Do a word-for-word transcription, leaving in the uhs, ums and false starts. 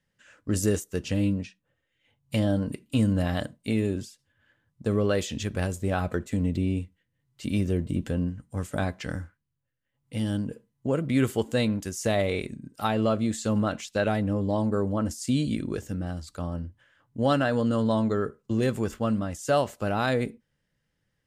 resist the change. And in that is the relationship has the opportunity to either deepen or fracture. And what a beautiful thing to say, I love you so much that I no longer want to see you with a mask on. One, I will no longer live with one myself, but I